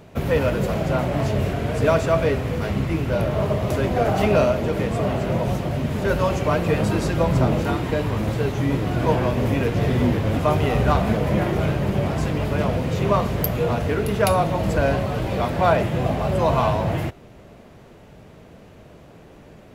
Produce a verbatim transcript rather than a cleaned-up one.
配合的厂商一起，只要消费满一定的这个金额，就可以送一支风机。这个都完全是施工厂商跟我们社区共同努力的结果。一方面也让我们市民朋友，我们希望啊铁路地下化工程赶快啊做好。